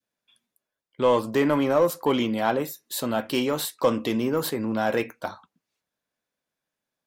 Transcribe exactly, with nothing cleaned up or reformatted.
Los denominados colineales son aquellos contenidos en una recta.